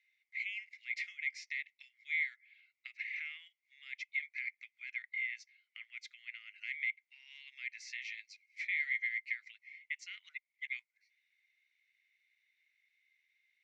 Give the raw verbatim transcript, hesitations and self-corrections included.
painfully to an extent aware of how much impact the weather is on what's going on, and I make all of my decisions very, very carefully. It's not like, you know,